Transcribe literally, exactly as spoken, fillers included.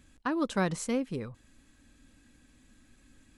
I will try to save you.